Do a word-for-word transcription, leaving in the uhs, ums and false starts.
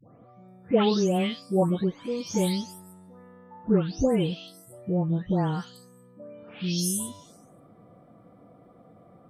交流我们的心情，点缀我们的集。